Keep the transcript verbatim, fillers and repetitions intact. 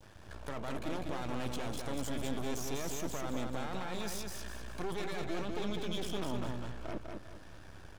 Trabalho que não para, né, Tiago? Estamos vivendo recesso parlamentar, mas para o vereador não tem muito disso não, né?